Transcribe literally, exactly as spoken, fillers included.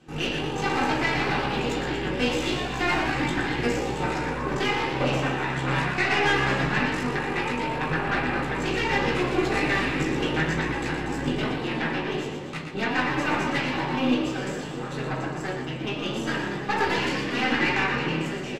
像我现在两个笔记是可以的背景，现在我们看传一个手作者，我现在可以上传出来。刚刚呢，我们把你手打开就给它慢慢的传，现在呢，你就做出来呢，你是可以把传的传，是你用一样的背景。你要刚刚像我现在一头黑颜色的喜欢，所以我本身可以配黑色，或者呢，就是你要拿来搭配颜色去